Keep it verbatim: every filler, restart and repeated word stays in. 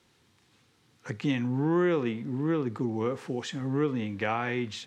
Again, really, really good workforce, you know, really engaged.